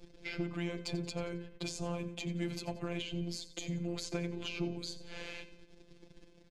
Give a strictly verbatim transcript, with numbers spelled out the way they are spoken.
Should Rio Tinto decide to move its operations to more stable shores,